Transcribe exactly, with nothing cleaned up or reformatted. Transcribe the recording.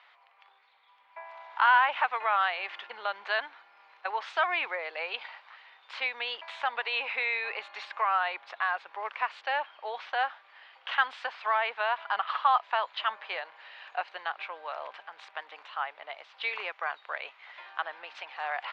I have arrived in London, well, Surrey really, to meet somebody who is described as a broadcaster, author, cancer thriver and a heartfelt champion of the natural world and spending time in it. It's Julia Bradbury, and I'm meeting her at